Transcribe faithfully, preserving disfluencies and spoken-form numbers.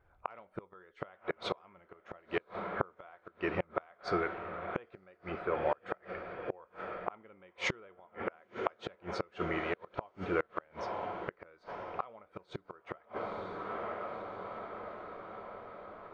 I don't feel very attractive, so I'm going to go try to get her back or get him back so that they can make me feel more attractive. Or I'm going to make sure they want me back by checking social media or talking to their friends because I want to feel super attractive.